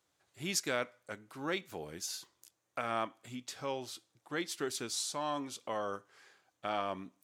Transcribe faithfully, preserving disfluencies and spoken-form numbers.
he's got a great voice. Um, he tells great stories. His songs are um,